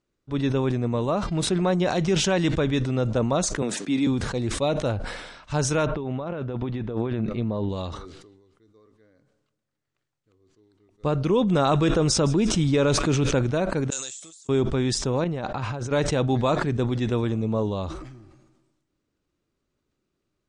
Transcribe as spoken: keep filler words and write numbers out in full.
Будет доволен им Аллах, мусульмане одержали победу над Дамаском в период халифата Хазрата Умара, да будет доволен им Аллах. Подробно об этом событии я расскажу тогда, когда начну свое повествование о Хазрате Абу Бакре, да будет доволен им Аллах.